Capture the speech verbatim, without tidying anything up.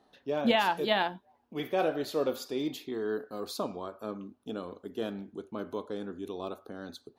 Yeah. Yeah. It, yeah. We've got every sort of stage here, or somewhat. Um, you know, again, with my book, I interviewed a lot of parents, but